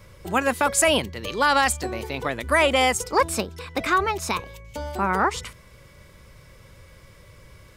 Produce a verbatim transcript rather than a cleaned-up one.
What are the folks saying? Do they love us? Do they think we're the greatest? Let's see. The comments say, first,